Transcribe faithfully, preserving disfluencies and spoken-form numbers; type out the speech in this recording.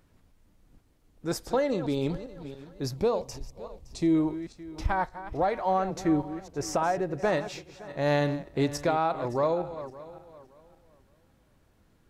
This planing beam is built to tack right onto the side of the bench, and it's got a row